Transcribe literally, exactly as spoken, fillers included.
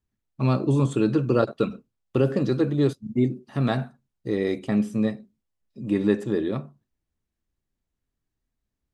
Ama uzun süredir bıraktım. Bırakınca da biliyorsun dil hemen e, kendisini gerileti veriyor.